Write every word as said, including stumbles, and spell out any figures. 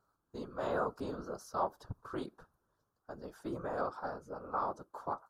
The male gives a soft creep, and the female has a loud quack.